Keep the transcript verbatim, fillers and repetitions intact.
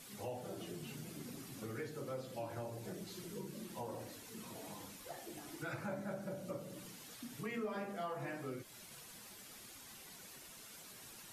half our church. The rest of us are health camps. All right. We like our hamburgers.